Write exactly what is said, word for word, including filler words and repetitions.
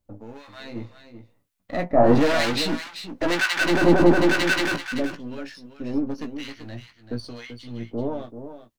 Boa, mas. É, cara, geralmente. Também você tem, você tem, né? Pessoa aí que indicou.